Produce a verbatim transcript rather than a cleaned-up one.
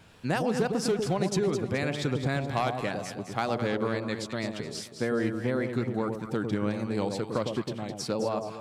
And that was episode twenty-two of the Banished to the Pen podcast with Tyler Baber and Nick Stranches. Very, very good work that they're doing, and they also crushed it tonight. So, uh,